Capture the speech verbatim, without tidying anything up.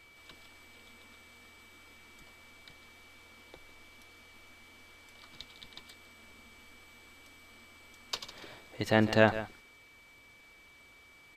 Hit enter.